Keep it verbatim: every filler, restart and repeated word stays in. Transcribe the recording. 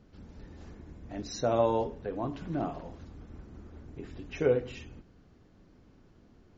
And so they want to know if the church